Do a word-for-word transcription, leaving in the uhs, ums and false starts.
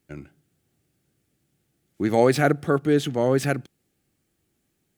We've always had a purpose. We've always had a